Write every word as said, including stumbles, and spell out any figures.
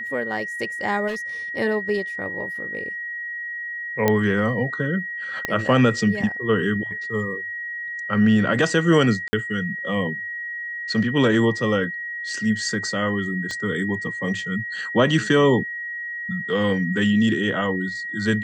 for like six hours, it'll be a trouble for me. Oh yeah, okay. I And find that some yeah. people are able to, I mean, I guess everyone is different. Um, some people are able to like sleep six hours and they're still able to function. Why do you feel um that you need eight hours? Is it